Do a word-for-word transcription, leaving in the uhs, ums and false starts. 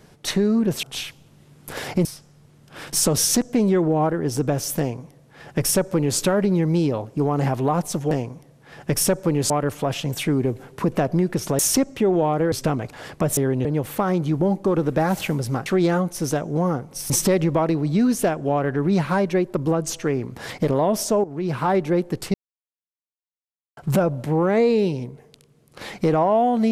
Two to three. So sipping your water is the best thing. Except when you're starting your meal, you want to have lots of water. Except when you're water flushing through to put that mucus like sip your water in your stomach. But and you'll find you won't go to the bathroom as much. Three ounces at once. Instead, your body will use that water to rehydrate the bloodstream. It'll also rehydrate the tissue. The brain. It all needs